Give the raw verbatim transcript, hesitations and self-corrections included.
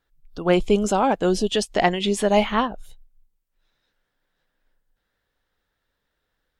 the way things are. Those are just the energies that I have.